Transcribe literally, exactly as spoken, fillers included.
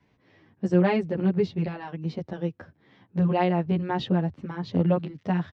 וזו אולי הזדמנות בשבילה להרגיש את הריק, ואולי להבין משהו על עצמה שעוד לא גילתה